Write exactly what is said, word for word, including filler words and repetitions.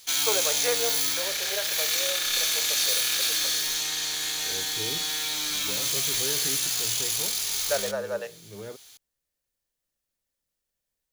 de Evangelion y luego te miras Evangelion tres punto cero. Ok, ya entonces voy a seguir tu consejo. Dale, dale, dale. Me voy a